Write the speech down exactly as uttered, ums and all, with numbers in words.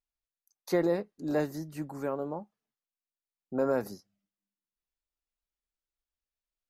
Quel est l'avis du Gouvernement ? Même avis.